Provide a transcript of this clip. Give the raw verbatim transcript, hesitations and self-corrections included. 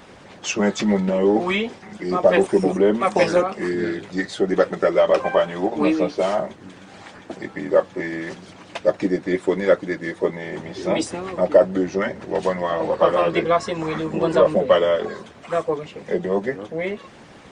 Sou un petit monde dans l'eau. Oui. Et pas aucun problème. Et direction départementale là va accompagner vous. Oui, oui. Ça. Et puis la petite de téléphone, la petite de téléphone en cas de besoin. On va pas nous déplacer, nous ne pouvons pas. D'accord, monsieur. Eh bien, ok. Oui.